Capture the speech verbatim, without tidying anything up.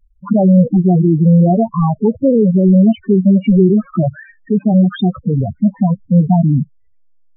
Ukrajiny uzavriedniere a podporujú vojenské zničili Rusko, čo sa mu však podľa Technickej varí.